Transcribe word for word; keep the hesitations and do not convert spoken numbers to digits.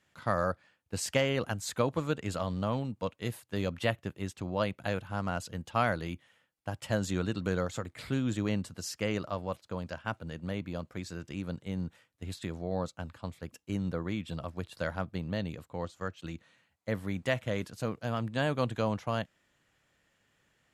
occur. The scale and scope of it is unknown, but if the objective is to wipe out Hamas entirely, that tells you a little bit, or sort of clues you into the scale of what's going to happen. It may be unprecedented even in the history of wars and conflict in the region, of which there have been many, of course, virtually every decade. So I'm now going to go and try